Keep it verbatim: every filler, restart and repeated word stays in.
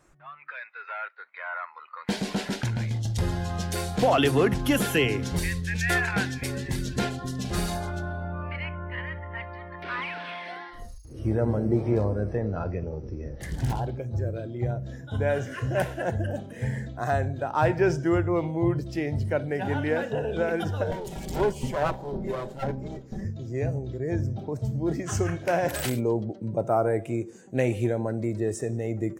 का इंतजार तो ग्यारह मुल्कों की बॉलीवुड किससे हीरा मंडी की औरतें नागिन होती है and I just do it to mood change करने के लिए। वो शॉक हो गया था कि ये अंग्रेज भोजपुरी सुनता है कि लोग बता रहे कि नहीं हीरा मंडी जैसे नहीं दिख